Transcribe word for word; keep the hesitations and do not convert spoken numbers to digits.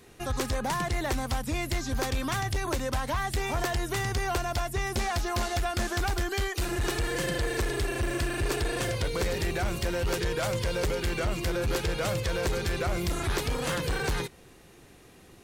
So could you body like never teasy? She very mighty with the bagazi. On a this baby, on a batizzi, and she wanted to miss it, not be me. Better dance, girl, better dance, girl, better dance, girl, better dance, girl, better dance.